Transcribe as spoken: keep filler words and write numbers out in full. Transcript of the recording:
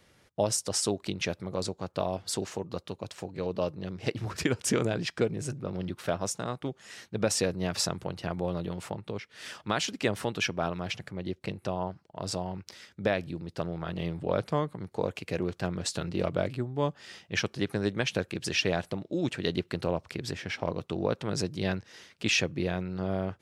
azt a szókincset, meg azokat a szófordulatokat fogja odaadni, ami egy multinacionális környezetben mondjuk felhasználható, de beszélt nyelv szempontjából nagyon fontos. A második ilyen fontosabb állomás nekem egyébként a, az a belgiumi tanulmányaim voltak, amikor kikerültem ösztöndíjjal Belgiumba, és ott egyébként egy mesterképzésre jártam úgy, hogy egyébként alapképzéses hallgató voltam. Ez egy ilyen kisebb ilyen